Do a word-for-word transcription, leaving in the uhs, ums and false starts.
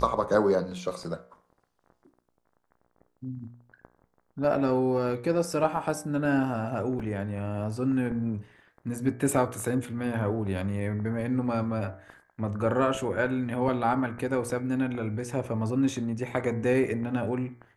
صاحبك قوي يعني الشخص ده. مم. لا لو كده الصراحة حاسس ان انا ه- هقول يعني اظن نسبة تسعة وتسعين في المية هقول يعني بما انه ما ما ما تجرأش وقال ان هو اللي عمل كده وسابني انا اللي البسها، فما اظنش ان دي حاجة تضايق ان انا اقول